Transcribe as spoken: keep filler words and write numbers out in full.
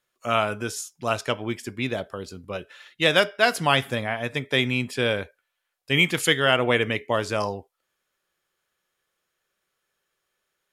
uh, this last couple of weeks to be that person. But yeah, that that's my thing. I, I think they need to they need to figure out a way to make Barzal